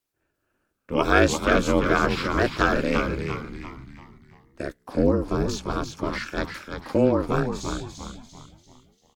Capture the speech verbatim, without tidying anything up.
Du heißt ja sogar Schmetterling. Der Kohlweiß war vor Schreck Kohlweiß.